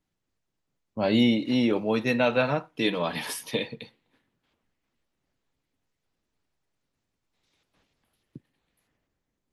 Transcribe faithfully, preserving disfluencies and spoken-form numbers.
まあ、いい、いい思い出なんだなっていうのはありますね。